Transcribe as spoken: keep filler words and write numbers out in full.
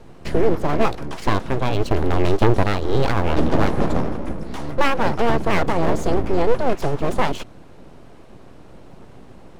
出入责任少放在人群的农民将得到一亿澳元以外补助。拉的 N F L 大游行年度总决赛